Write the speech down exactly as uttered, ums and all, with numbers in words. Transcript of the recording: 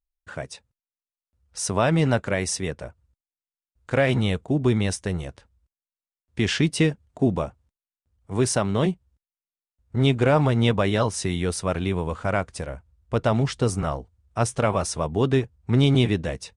Хать. С вами на край света. Крайние Кубы места нет. Пишите, Куба. Вы со мной? Ни грамма не боялся ее сварливого характера, потому что знал, острова свободы мне не видать.